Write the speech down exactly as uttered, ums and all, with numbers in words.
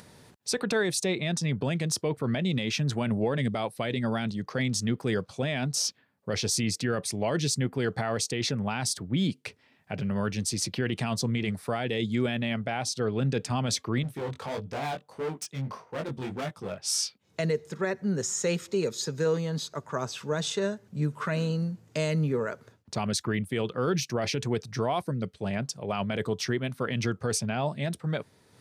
Secretary of State Antony Blinken spoke for many nations when warning about fighting around Ukraine's nuclear plants. Russia seized Europe's largest nuclear power station last week. At an Emergency Security Council meeting Friday, U N Ambassador Linda Thomas-Greenfield called that, quote, incredibly reckless. And it threatened the safety of civilians across Russia, Ukraine, and Europe. Thomas-Greenfield urged Russia to withdraw from the plant, allow medical treatment for injured personnel, and permit